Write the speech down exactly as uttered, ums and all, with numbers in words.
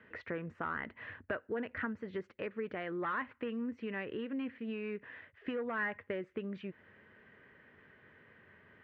extreme side. But when it comes to just everyday life things, you know, even if you feel like there's things you